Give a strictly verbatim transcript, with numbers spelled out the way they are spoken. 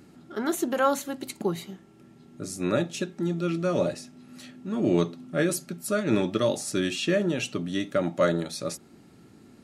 Она собиралась выпить кофе. Значит, не дождалась. Ну вот, а я специально удрал с совещания, чтобы ей компанию составить.